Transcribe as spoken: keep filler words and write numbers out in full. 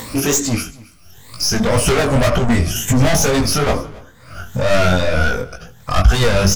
festif. C'est dans cela qu'on va tomber. Souvent, ça va être cela. Euh, après,